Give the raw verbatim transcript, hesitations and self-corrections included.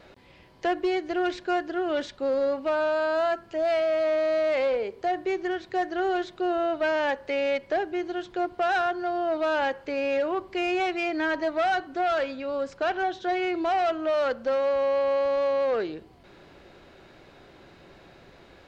Тобі, дружко, дружкувати, тобі, дружко, дружкувати, тобі, дружко, панувати, у Києві над водою, з хорошою молодою.